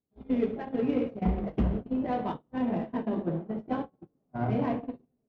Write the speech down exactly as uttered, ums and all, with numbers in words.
是三个月前曾经在网上看到过您的消息，没来